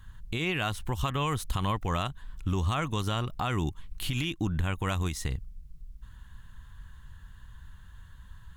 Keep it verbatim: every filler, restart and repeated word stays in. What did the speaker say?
এই ৰাজপ্ৰসাদৰ স্থানৰ পৰা লোহাৰ গজাল আৰু খিলি উদ্ধাৰ কৰা হৈছে।